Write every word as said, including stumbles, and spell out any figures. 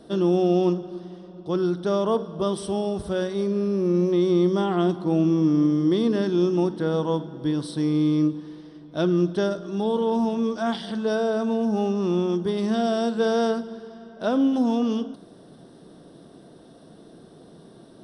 يفتنون قل تربصوا فإني معكم من المتربصين أم تأمرهم أحلامهم بهذا أم هم